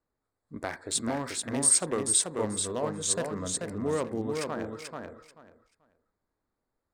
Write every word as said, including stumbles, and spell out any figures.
Bacchus Marsh and its suburbs forms the largest settlement in Moorabool Shire.